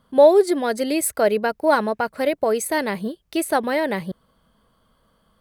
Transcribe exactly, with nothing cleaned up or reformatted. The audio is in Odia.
ମଉଜ୍ ମଜଲିସ୍ କରିବାକୁ ଆମ ପାଖରେ ପଇସା ନାହିଁ କି ସମୟ ନାହିଁ ।